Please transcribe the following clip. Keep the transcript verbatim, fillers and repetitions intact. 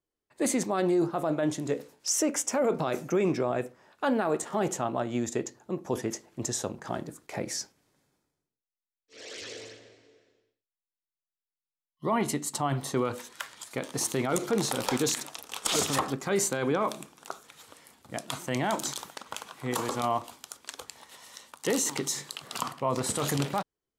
This is my new, have I mentioned it, six terabyte green drive, and now it's high time I used it and put it into some kind of case. Right, it's time to uh, get this thing open. So if we just open up the case, there we are. Get the thing out. Here is our disc. It's rather stuck in the plastic.